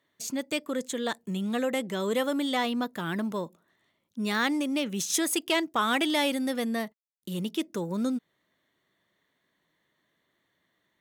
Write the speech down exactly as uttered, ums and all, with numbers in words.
പ്രശ്നത്തെക്കുറിച്ചുള്ള നിങ്ങളുടെ ഗൗരവമില്ലായ്മ കാണുമ്പോ ഞാൻ നിന്നെ വിശ്വസിക്കാൻ പാടില്ലായിരുന്നുവെന്ന് എനിക്ക് തോന്നുന്നു.